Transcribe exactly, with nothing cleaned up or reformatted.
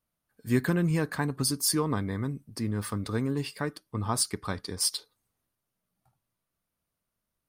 Wir können hier keine Position einnehmen, die nur von Dringlichkeit und Hast geprägt ist.